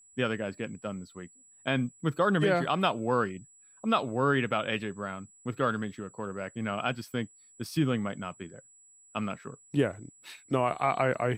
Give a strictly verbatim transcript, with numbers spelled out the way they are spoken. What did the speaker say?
the other guy's getting it done this week. And with Gardner Minshew, yeah. I'm not worried. I'm not worried about A J Brown with Gardner Minshew at quarterback. You know, I just think the ceiling might not be there. I'm not sure. Yeah, no, I, I, I